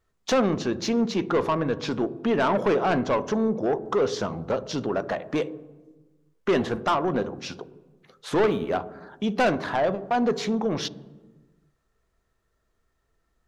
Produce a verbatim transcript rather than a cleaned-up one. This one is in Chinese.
政治、经济各方面的制度必然会按照中国各省的制度来改变，变成大陆那种制度。所以呀、啊，一旦台湾的亲共